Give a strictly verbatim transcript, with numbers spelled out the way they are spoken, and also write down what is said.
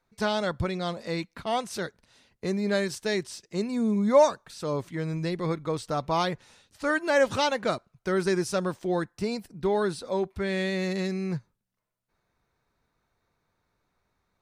are putting on a concert in the United States, in New York. So if you're in the neighborhood, go stop by. Third night of Hanukkah, Thursday, December fourteenth. Doors open